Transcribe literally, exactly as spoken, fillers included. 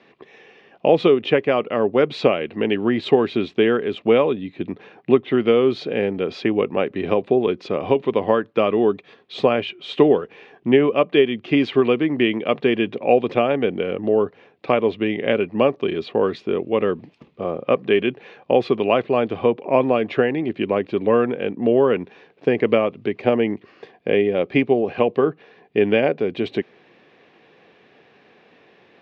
Also, check out our website. Many resources there as well. You can look through those and uh, see what might be helpful. It's uh, hopefortheheart.org slash store. New updated Keys for Living being updated all the time, and uh, more titles being added monthly as far as the, what are uh, updated. Also, the Lifeline to Hope online training, if you'd like to learn and more and think about becoming a uh, people helper in that. Uh, just to